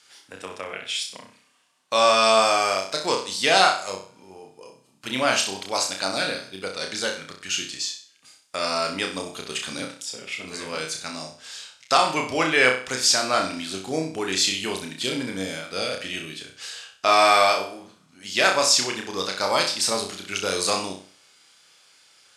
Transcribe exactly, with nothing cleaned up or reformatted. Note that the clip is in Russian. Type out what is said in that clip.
этого товарищества. А, так вот, я понимаю, что вот у вас на канале, ребята, обязательно подпишитесь, меднаука точка нет называется канал. Там вы более профессиональным языком, более серьезными терминами, да, оперируете. А, я вас сегодня буду атаковать и сразу предупреждаю, зану.